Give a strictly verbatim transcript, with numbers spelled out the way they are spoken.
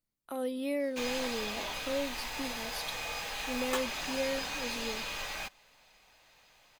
A year later, at Craig's behest, she married Pierre Ozier.